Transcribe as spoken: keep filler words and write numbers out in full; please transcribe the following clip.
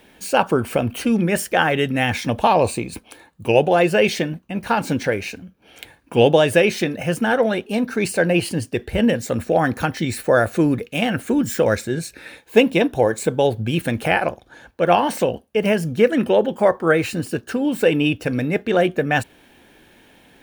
suffered from two misguided national policies, globalization and concentration. Globalization has not only increased our nation's dependence on foreign countries for our food and food sources, think imports of both beef and cattle, but also it has given global corporations the tools they need to manipulate domestic